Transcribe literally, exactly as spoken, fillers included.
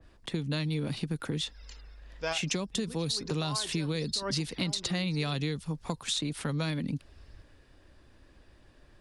to have known you a hypocrite. She dropped her voice at the last few words, as if entertaining the idea of hypocrisy for a moment.